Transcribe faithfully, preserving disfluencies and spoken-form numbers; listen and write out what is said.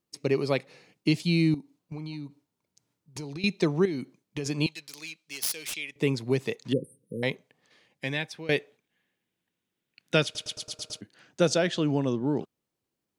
but it was like, if you, when you delete the root, does it need to delete the associated things with it? Yeah. Right. And that's what, that's, that's actually one of the rules.